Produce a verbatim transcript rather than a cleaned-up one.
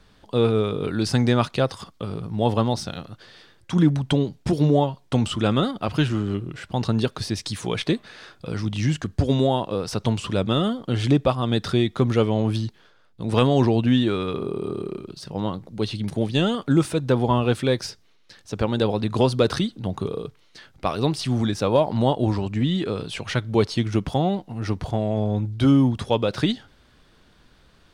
Euh, le cinq D Mark quatre, euh, moi vraiment, c'est un... tous les boutons pour moi tombent sous la main. Après, je ne suis pas en train de dire que c'est ce qu'il faut acheter. Euh, je vous dis juste que pour moi, euh, ça tombe sous la main. Je l'ai paramétré comme j'avais envie. Donc vraiment aujourd'hui, euh, c'est vraiment un boîtier qui me convient. Le fait d'avoir un réflexe, ça permet d'avoir des grosses batteries. Donc euh, par exemple, si vous voulez savoir, moi aujourd'hui, euh, sur chaque boîtier que je prends, je prends deux ou trois batteries.